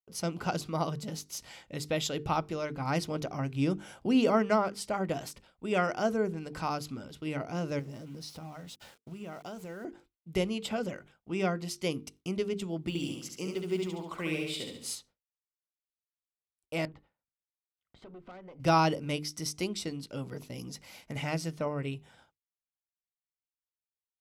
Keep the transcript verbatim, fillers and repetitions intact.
Some cosmologists, especially popular guys, want to argue, we are not stardust. We are other than the cosmos. We are other than the stars. We are other than each other. We are distinct, individual beings, individual creations. And so we find that God makes distinctions over things and has authority